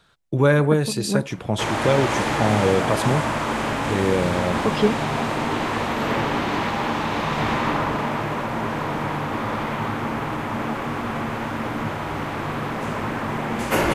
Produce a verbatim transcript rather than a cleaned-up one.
Ouais, Pas ouais, trop. c'est ça. Ouais. Tu prends Suica ou tu prends euh, Passmo. Et euh, Ok.